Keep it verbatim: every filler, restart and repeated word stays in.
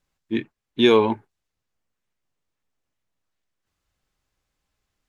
Y- Yo.